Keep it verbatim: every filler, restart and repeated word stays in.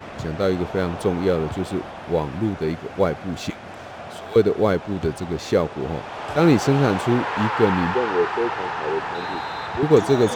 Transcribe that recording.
讲到一个非常重要的，就是网络的一个外部性。所谓的外部的这个效果，当你生产出一个你认为非常好的产品，如果这个